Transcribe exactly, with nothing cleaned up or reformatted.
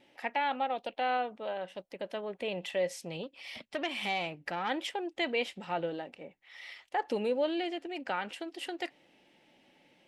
লেখাটা আমার অতটা আহ, সত্যি কথা বলতে ইন্টারেস্ট নেই। তবে হ্যাঁ, গান শুনতে বেশ ভালো লাগে। তা তুমি বললে যে তুমি গান শুনতে শুনতে